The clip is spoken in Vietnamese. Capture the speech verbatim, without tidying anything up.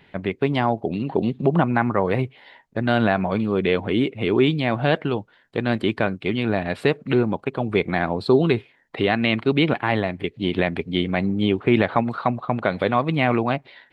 làm việc với nhau cũng cũng bốn năm năm rồi ấy, cho nên là mọi người đều hiểu hiểu ý nhau hết luôn. Cho nên chỉ cần kiểu như là sếp đưa một cái công việc nào xuống đi, thì anh em cứ biết là ai làm việc gì làm việc gì, mà nhiều khi là không không không cần phải nói với nhau luôn ấy.